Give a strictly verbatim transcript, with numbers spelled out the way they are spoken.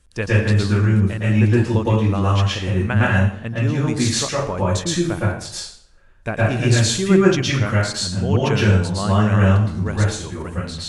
Step into the room of any little-bodied, large-headed man, and you'll be struck by two facts: that he has fewer gym cracks and more germs lying around than the rest of your friends.